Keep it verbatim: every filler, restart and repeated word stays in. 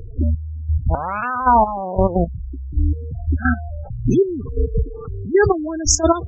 Wow. You, you're the one that set off